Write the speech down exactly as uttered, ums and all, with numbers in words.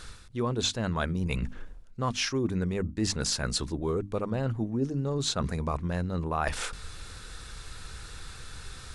You understand my meaning. Not shrewd in the mere business sense of the word, but a man who really knows something about men and life.